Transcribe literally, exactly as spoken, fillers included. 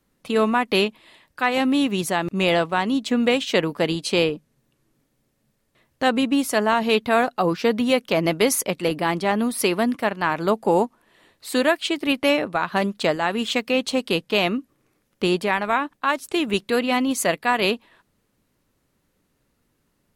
તેઓ માટે કાયમી વિઝા મેળવવાની ઝુંબેશ શરૂ કરી છે. તબીબી સલાહ હેઠળ ઔષધીય કેનેબિસ એટલે ગાંજાનું સેવન કરનાર લોકો સુરક્ષિત રીતે વાહન ચલાવી શકે છે કે કેમ તે જાણવા આજથી વિક્ટોરિયાની સરકારે